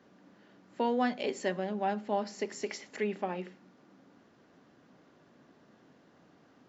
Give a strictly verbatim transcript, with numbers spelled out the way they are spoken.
four one eight seven one four six six three five